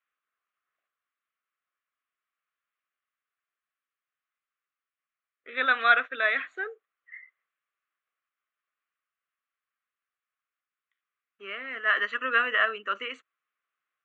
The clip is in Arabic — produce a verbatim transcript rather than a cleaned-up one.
غير لما اعرف اللي هيحصل. ياه لا ده شكله جامد قوي. انت قلت لي اسمه